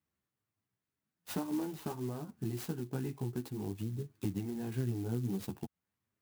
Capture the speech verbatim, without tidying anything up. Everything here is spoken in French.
Farman Farma laissa le palais complètement vide et déménagea les meubles dans sa propriété.